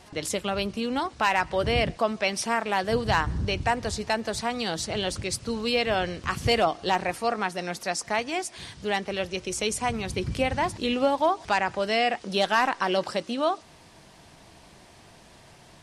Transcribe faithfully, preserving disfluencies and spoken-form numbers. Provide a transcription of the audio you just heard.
del siglo veintiuno para poder compensar la deuda de tantos y tantos años en los que estuvieron a cero las reformas de nuestras calles durante los dieciséis años de izquierdas y luego para poder llegar al objetivo